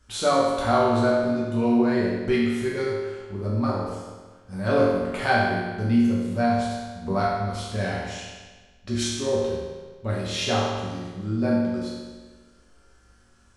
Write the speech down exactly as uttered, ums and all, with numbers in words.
South towers out in the doorway, a big figure with a mouth, an eloquent cavity beneath a vast black mustache, distorted by his shout to the relentless